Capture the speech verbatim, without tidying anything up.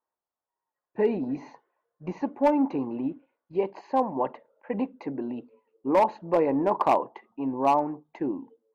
Pace, disappointingly yet somewhat predictably, lost by a knockout in round two.